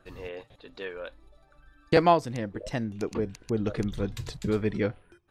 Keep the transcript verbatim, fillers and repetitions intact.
in here to do it. Get Miles in here and pretend that we're we're looking for to do a video.